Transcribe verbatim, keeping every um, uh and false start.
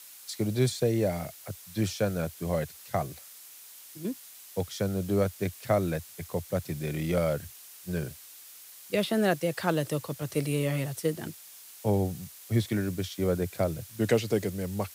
Skulle du säga att du känner att du har ett kall? Mm. Och känner du att det kallet är kopplat till det du gör nu? Jag känner att det kallet är kopplat till det jag gör hela tiden. Och hur skulle du beskriva det kallet? Du kanske tänker ett mer